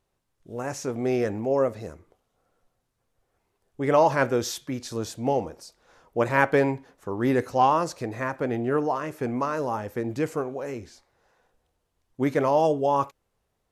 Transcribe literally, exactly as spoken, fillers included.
Less of me and more of him. We can all have those speechless moments. What happened for Rita Claus can happen in your life and my life in different ways. We can all walk